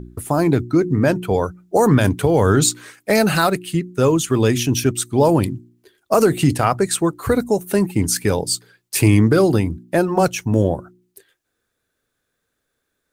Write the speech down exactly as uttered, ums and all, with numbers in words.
find a good mentor or mentors, and how to keep those relationships glowing. Other key topics were critical thinking skills, team building, and much more.